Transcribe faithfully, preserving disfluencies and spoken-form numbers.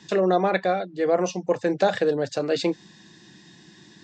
a una marca llevarnos un porcentaje del merchandising